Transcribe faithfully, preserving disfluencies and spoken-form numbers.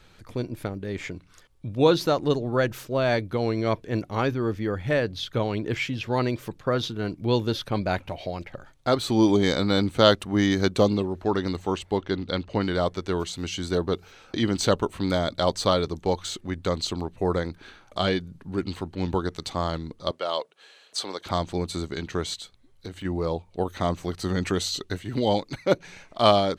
the Clinton Foundation. Was that little red flag going up in either of your heads going, if she's running for president, will this come back to haunt her? Absolutely. And in fact, we had done the reporting in the first book and, and pointed out that there were some issues there. But even separate from that, outside of the books, we'd done some reporting. I'd written for Bloomberg at the time about some of the confluences of interest, if you will, or conflicts of interest, if you won't, uh,